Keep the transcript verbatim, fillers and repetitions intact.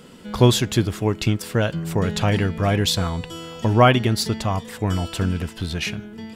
closer to the fourteenth fret for a tighter, brighter sound, or right against the top for an alternative position.